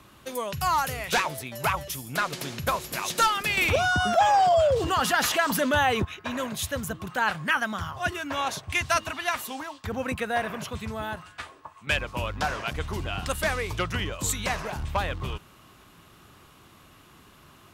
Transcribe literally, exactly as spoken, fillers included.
World Artist. Rousey, Rauchu, nada com então, Tommy! Uh! Nós já chegámos a meio e não nos estamos a portar nada mal. Olha nós, quem está a trabalhar sou eu. Acabou a brincadeira, vamos continuar. Metapod, Marowak, Akuna, Clefairy, Dodrio, Sierra, Fireproof.